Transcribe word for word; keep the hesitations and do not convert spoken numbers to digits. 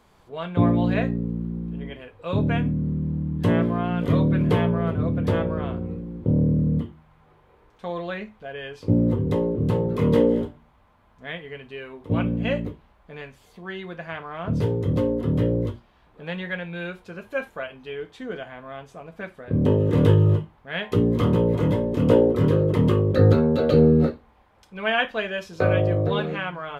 One normal hit, then you're gonna hit open, hammer on, open, hammer on, open, hammer on. Totally, that is. Right, you're gonna do one hit, and then three with the hammer-ons. And then you're gonna move to the fifth fret and do two of the hammer-ons on the fifth fret. Right? And the way I play this is that I do one hammer-on.